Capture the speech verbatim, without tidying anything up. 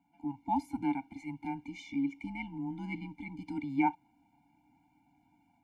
composta da rappresentanti scelti nel mondo dell'imprenditoria.